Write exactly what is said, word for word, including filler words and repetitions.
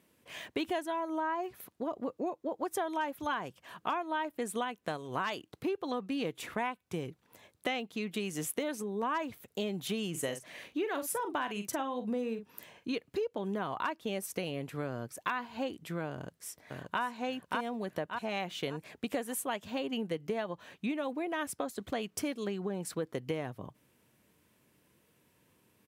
Because our life, what, what, what's our life like? Our life is like the light. People will be attracted. Thank you, Jesus. There's life in Jesus. You know, somebody told me, you, people know I can't stand drugs. I hate drugs. I hate them with a passion because it's like hating the devil. You know, we're not supposed to play tiddlywinks with the devil.